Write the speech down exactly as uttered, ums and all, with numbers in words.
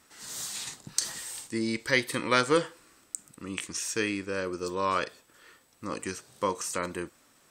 The patent leather, I mean, you can see there with the light, not just bog standard